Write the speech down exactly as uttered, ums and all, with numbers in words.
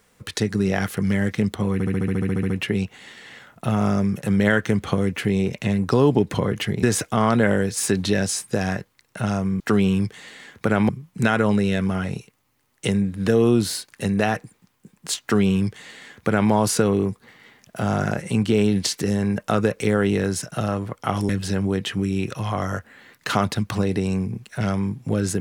particularly Afro-American poetry, um, American poetry, and global poetry. This honor suggests that um, dream, but I'm not only am I in those in that stream, but I'm also uh, engaged in other areas of our lives in which we are contemplating um, what is the